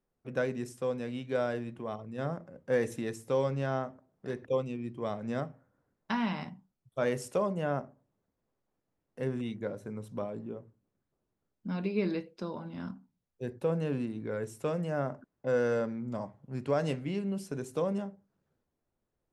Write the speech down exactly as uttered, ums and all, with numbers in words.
capitali di Estonia, Riga e Lituania. Eh sì, Estonia, Lettonia e Lituania. Eh, Fa Estonia e Riga, se non sbaglio. no, Riga e Lettonia. Lettonia e Riga. Estonia, ehm, no. Lituania e Vilnius ed Estonia?